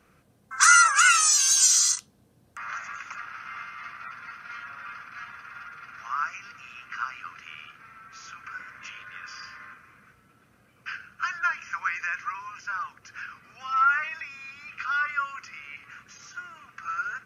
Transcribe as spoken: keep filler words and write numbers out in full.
Out. Wile E. Coyote, super